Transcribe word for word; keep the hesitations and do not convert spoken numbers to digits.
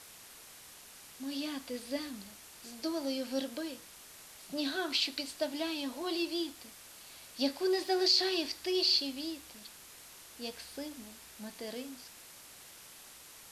Моя ти земля з долею верби, снігам, що підставляє голі віти, яку не залишає в тиші вітер, як символ материнський.